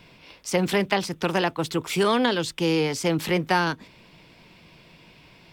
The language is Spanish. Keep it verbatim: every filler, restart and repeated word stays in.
se enfrenta el sector de la construcción, a los que se enfrenta